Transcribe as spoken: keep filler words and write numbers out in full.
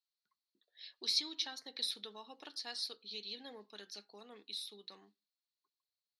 Усі учасники судового процесу є рівними перед законом і судом.